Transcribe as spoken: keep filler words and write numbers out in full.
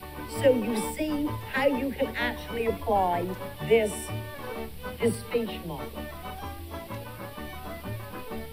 So you see how you can actually apply this, this speech model.